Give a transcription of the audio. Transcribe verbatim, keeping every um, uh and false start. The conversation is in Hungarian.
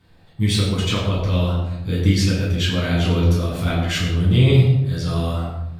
műszakos csapata díszletet is varázsolt a Fabre Chauronné, ez a